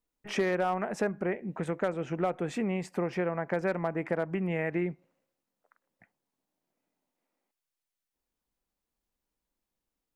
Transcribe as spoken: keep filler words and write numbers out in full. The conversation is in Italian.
c'era una, sempre in questo caso sul lato sinistro, c'era una caserma dei carabinieri